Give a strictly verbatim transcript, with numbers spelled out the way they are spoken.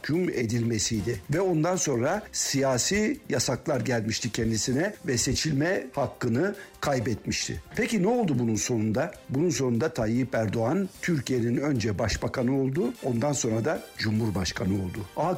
mahkum edilmesiydi. Ve ondan sonra siyasi yasaklar gelmişti kendisine ve seçilme hakkını kaybetmişti. Peki ne oldu bunun sonunda? Bunun sonunda Tayyip Erdoğan Türkiye'nin önce başbakanı oldu, ondan sonra da Cumhurbaşkanı oldu. A